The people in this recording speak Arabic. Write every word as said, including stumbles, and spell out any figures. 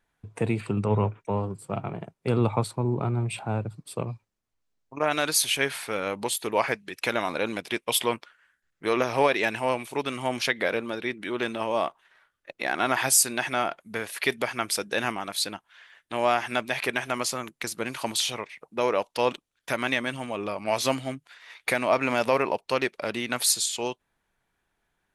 التاريخ لدوري أبطال، فيعني إيه اللي حصل أنا مش عارف بصراحة. والله انا لسه شايف آه، بوست الواحد بيتكلم عن ريال مدريد اصلا. بيقول هو يعني هو المفروض ان هو مشجع ريال مدريد، بيقول ان هو يعني انا حاسس ان احنا ب- في كدبه احنا مصدقينها مع نفسنا. ان هو احنا بنحكي ان احنا مثلا كسبانين خمستاشر دوري ابطال، ثمانية منهم ولا معظمهم كانوا قبل ما دوري الابطال يبقى ليه نفس الصوت